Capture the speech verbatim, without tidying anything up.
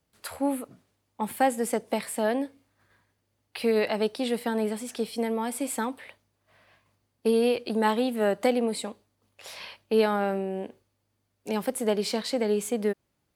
trouve en face de cette personne que, avec qui je fais un exercice qui est finalement assez simple et il m'arrive telle émotion. Et, euh, et en fait, c'est d'aller chercher, d'aller essayer de